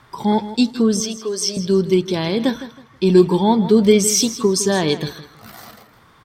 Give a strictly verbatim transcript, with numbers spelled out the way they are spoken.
grand icosicosydodécaèdre et le grand dodécicosaèdre.